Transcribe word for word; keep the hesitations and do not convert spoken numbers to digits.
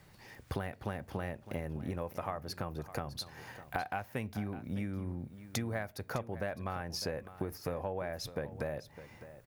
plant, plant, plant, and you know, if the harvest comes, it comes. I, I think you you do have to couple that mindset with the whole aspect that